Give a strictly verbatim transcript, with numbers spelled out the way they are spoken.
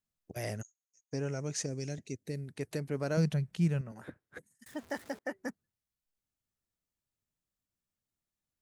Bueno, espero la próxima pelar que estén, que estén preparados y tranquilos nomás.